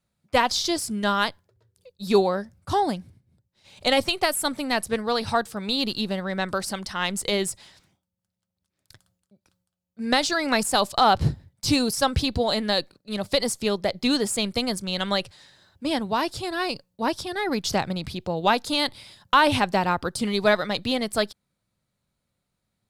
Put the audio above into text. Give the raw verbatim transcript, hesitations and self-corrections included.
that's just not your calling. And I think that's something that's been really hard for me to even remember sometimes, is measuring myself up to some people in the, you know, fitness field that do the same thing as me. And I'm like, man, why can't I, why can't I reach that many people? Why can't I have that opportunity, whatever it might be? And it's like,